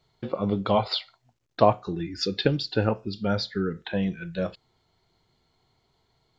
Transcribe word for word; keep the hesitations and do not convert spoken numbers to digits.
of Agorastocles attempts to help his master obtain a death.